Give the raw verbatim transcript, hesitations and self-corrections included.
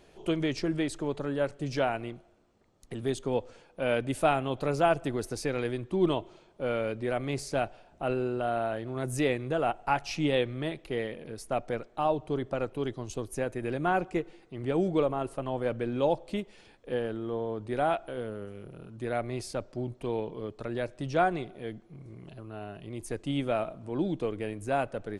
Invece il vescovo tra gli artigiani, il vescovo eh, di Fano Trasarti, questa sera alle ventuno eh, dirà messa alla, in un'azienda, la A C M, che sta per Autoriparatori Consorziati delle Marche, in via Ugo La Malfa nove a Bellocchi. Eh, lo dirà, eh, dirà messa appunto eh, tra gli artigiani. Eh, è una iniziativa voluta, organizzata per il